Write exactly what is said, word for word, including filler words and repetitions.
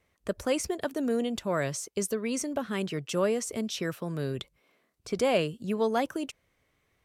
The placement of the moon in Taurus is the reason behind your joyous and cheerful mood. Today, you will likely